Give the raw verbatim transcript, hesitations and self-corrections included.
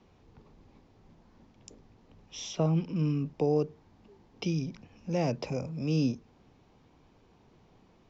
Somebody let me